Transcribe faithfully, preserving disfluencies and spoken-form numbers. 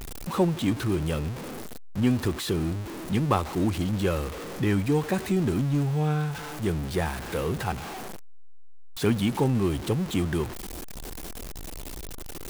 không chịu thừa nhận. Nhưng thực sự, những bà cụ hiện giờ đều do các thiếu nữ như Hoa dần già trở thành. Sở dĩ con người chống chịu được